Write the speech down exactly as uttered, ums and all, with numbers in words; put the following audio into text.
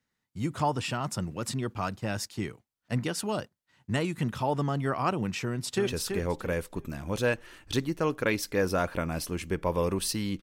You call the shots on what's in your podcast queue. And guess what? Now you can call them on your auto insurance too. Českého kraje v Kutné Hoře ředitel krajské záchranné služby Pavel Rusý